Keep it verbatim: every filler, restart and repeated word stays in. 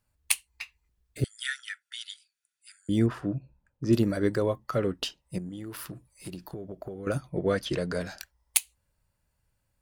Ennyaanya bbiri emmyufu ziri mabega wa kkaloti emmyufu eriko obukoola obwa kiragala.